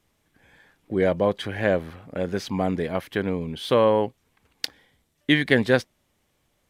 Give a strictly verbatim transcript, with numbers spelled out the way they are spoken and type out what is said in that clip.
we are about to have uh, this Monday afternoon. So if you can just